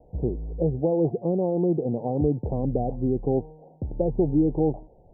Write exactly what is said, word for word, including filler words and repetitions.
troops, as well as unarmored and armored combat vehicles, special vehicles,